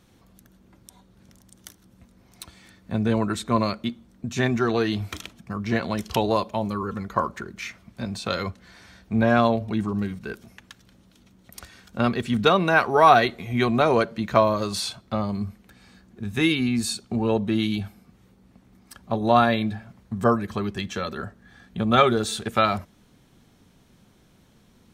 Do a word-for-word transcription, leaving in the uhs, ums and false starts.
And then we're just gonna gingerly or gently pull up on the ribbon cartridge. And so now we've removed it. Um, if you've done that right, you'll know it because um, these will be aligned vertically with each other. You'll notice if I